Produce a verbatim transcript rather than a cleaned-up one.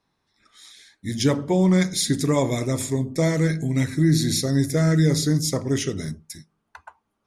Il Giappone si trova ad affrontare una crisi sanitaria senza precedenti.